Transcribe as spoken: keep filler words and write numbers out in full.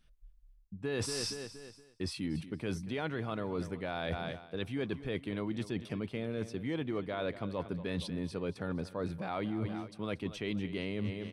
This, this is huge because DeAndre Hunter was the guy that if you had to pick, you know, we just did Kimba candidates. If you had to do a guy that comes off the bench in the N C double A tournament as far as value, someone that could change a game,